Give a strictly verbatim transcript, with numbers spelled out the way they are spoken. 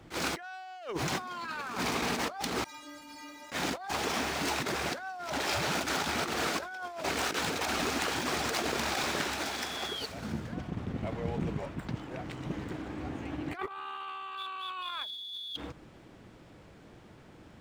And we're on the rock. Yeah. Come on!